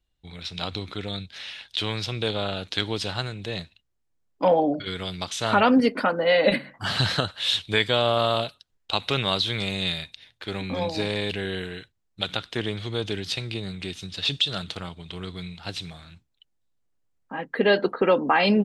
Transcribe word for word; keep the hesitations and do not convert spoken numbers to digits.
그래서 나도 그런 좋은 선배가 되고자 하는데, 어, 그런 막상 바람직하네. 내가 바쁜 와중에 그런 어, 문제를 맞닥뜨린 후배들을 챙기는 게 진짜 쉽진 않더라고, 노력은 하지만. 아, 그래도 그런